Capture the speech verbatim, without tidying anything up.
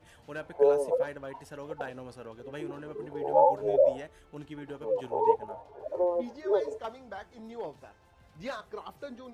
और यहाँ पे क्लासिफाइड वाईटी सर हो गए, डायनामो सर हो गए। तो भाई उन्होंने अपनी वीडियो में गुड न्यूज़ दी है, उनकी वीडियो पे जरूर देखना। BGMI is coming back in new अवतार। जी हाँ, क्राफ्टन जो